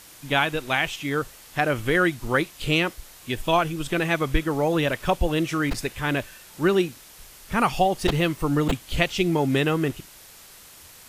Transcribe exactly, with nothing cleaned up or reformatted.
guy that last year had a very great camp. You thought he was going to have a bigger role. He had a couple injuries that kind of really kind of halted him from really catching momentum and